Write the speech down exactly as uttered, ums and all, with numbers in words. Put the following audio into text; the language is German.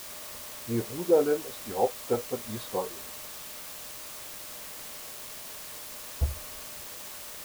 Jerusalem ist die Hauptstadt von Israel.